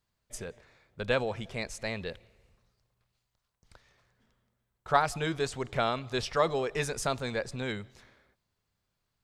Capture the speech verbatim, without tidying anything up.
it. The devil, he can't stand it. Christ knew this would come. This struggle isn't something that's new.